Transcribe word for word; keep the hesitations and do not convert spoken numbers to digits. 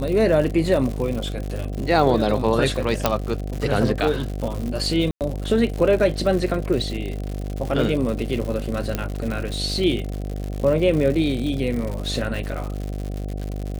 まあ、いわゆる アールピージー はもうこういうのしかやってない。じゃあもうなるほどね、黒い砂漠って感じか。黒い砂漠一本だし、もう正直これが一番時間食うし、他のゲームもできるほど暇じゃなくなるし、うん、このゲームよりいいゲームを知らないから。